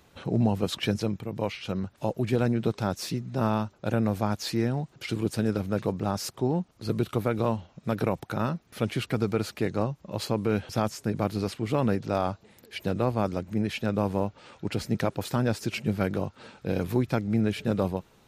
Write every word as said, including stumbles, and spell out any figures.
umowę z księdzem proboszczem o udzieleniu dotacji na renowację, przywrócenie dawnego blasku, zabytkowego nagrobka Franciszka Deberskiego, osoby zacnej, bardzo zasłużonej dla Śniadowa, dla gminy Śniadowo, uczestnika powstania styczniowego, wójta gminy Śniadowo.